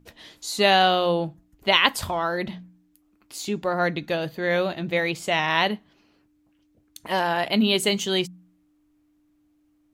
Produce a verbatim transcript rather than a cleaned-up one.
So that's hard. Super hard to go through and very sad. Uh, and he essentially